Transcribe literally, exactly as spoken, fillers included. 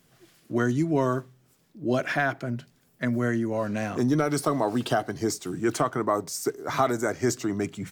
where you were, what happened, and where you are now. And you're not just talking about recapping history. You're talking about how does that history make you